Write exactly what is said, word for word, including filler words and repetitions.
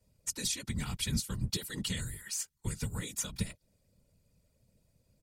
The shipping options from different carriers with the rates up to